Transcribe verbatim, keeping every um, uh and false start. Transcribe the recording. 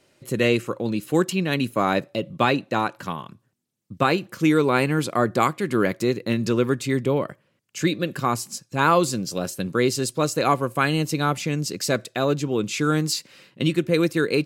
today for only fourteen ninety-five at Byte dot com. Byte clear aligners are doctor-directed and delivered to your door. Treatment costs thousands less than braces, plus they offer financing options, accept eligible insurance, and you could pay with your H